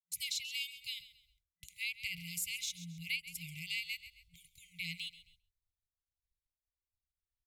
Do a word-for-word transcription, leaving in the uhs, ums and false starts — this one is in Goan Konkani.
मस्त आशिल्लें आमकां. पुराय टॅर्रासार शंबर एक झाडां लायल्यात कुंड्यांनी.